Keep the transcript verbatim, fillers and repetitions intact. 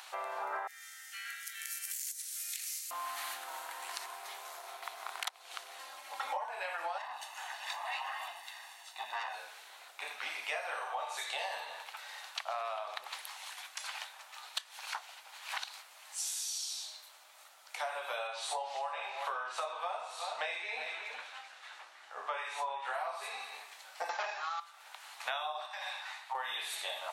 Good morning, everyone. It's good to, good to be together once again. Um, it's kind of a slow morning for some of us, maybe. Everybody's a little drowsy. No, we're used to getting up.